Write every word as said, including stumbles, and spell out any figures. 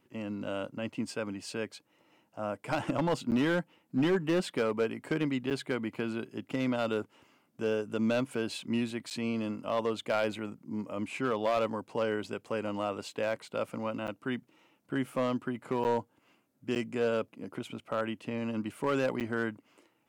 in uh, nineteen seventy-six. Uh, kind of almost near near disco, but it couldn't be disco because it, it came out of the the Memphis music scene, and all those guys are, I'm sure a lot of them were players that played on a lot of the Stax stuff and whatnot. Pretty pretty fun, pretty cool, big uh, Christmas party tune. And before that, we heard